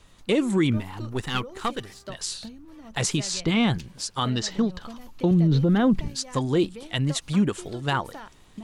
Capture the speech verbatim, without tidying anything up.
Every man without covetousness, as he stands on this hilltop, owns the mountains, the lake, and this beautiful valley.